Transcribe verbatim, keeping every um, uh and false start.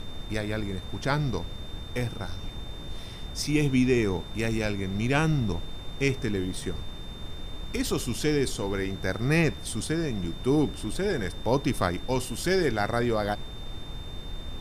y hay alguien escuchando, es radio. Si es video y hay alguien mirando, es televisión. Eso sucede sobre internet, sucede en YouTube, sucede en Spotify o sucede en la radio